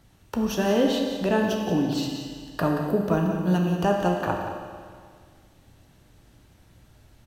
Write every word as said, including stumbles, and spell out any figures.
Posseeix grans ulls, que ocupen la meitat del cap.